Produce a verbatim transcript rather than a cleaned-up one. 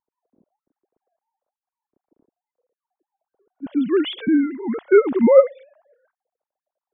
This is verse two.